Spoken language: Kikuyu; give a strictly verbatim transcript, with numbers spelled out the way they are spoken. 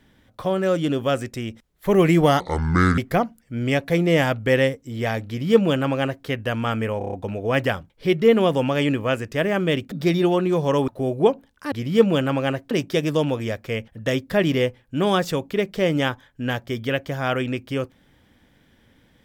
Cornell University bũrũri wa Amerika mĩaka-inĩ ya mbere ya ngiri ĩmwe na magana kenda ma mĩrongo mũgwanja. Hĩndĩ ĩno athomaga university arĩa Amerika ngĩrirwo nĩ ũhoro koguo ngiri ĩmwe na magana kĩrĩkia gĩthomo gĩake ndaikarire no acokire Kenya na akĩingĩra kĩharo-inĩ kĩo